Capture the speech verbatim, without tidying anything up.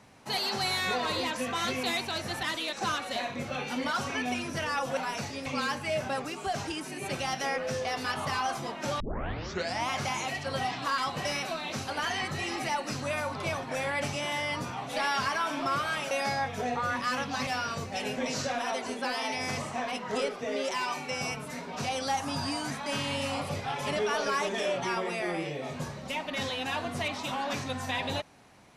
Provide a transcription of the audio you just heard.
That you wear, or you have sponsors, or is this out of your closet? Most of the things that I would like in the closet, but we put pieces together and my stylist will pull, add that extra little pile fit. A lot of the things that we wear, we can't wear it again, so I don't mind. There are out of my own, getting things from other designers. They gift me outfits. They let me use things, and if I like it, I wear it. Definitely, and I would say she always looks fabulous.